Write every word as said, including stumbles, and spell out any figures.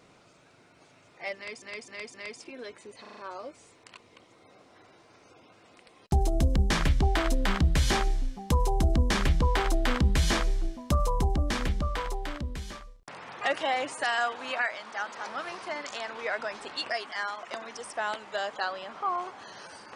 And there's there's there's there's Felix's house. Okay, so we are in downtown Wilmington and we are going to eat right now, and we just found the Thalian Hall.